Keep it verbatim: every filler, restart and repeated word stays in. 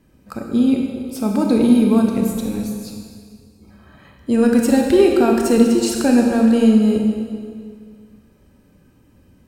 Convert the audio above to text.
и свободу и его ответственность. И логотерапия как теоретическое направление